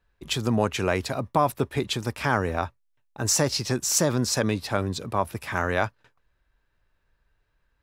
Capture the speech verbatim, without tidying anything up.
pitch of the modulator above the pitch of the carrier and set it at seven semitones above the carrier.